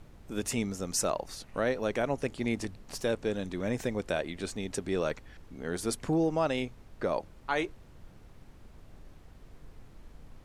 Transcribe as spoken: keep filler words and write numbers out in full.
the teams themselves, right? Like, I don't think you need to step in and do anything with that. You just need to be like, there's this pool of money, go. I